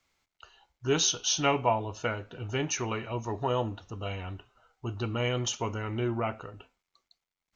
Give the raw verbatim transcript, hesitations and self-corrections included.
This snowball effect eventually overwhelmed the band with demands for their new record.